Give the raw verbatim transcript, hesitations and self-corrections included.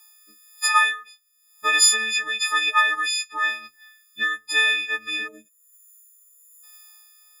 Irish Spring, your day anew.